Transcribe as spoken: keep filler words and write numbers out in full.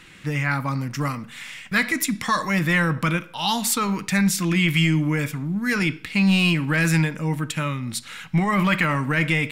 they have on their drum. That gets you partway there, but it also tends to leave you with really pingy, resonant overtones, more of like a reggae